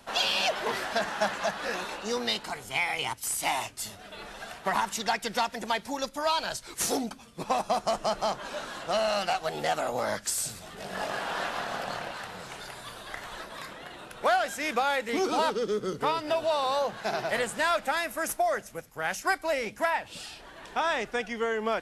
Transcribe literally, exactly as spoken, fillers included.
You make her very upset. Perhaps you'd like to drop into my pool of piranhas. Oh, that one never works. Well, I see by the clock on the wall, it is now time for sports with Crash Ripley. Crash. Hi, thank you very much.